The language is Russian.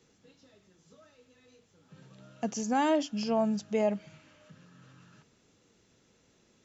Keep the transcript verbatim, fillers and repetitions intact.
а ты знаешь джон сбер